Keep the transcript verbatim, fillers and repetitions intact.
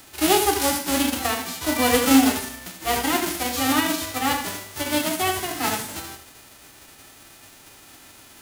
Priecă posturii ca coborâți mulți, dar dragostea cea mare și curată se